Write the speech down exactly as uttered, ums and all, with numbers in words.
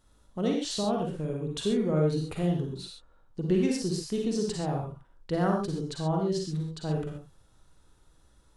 On each side of her were two rows of candles, the biggest as thick as a tower, down to the tiniest little taper.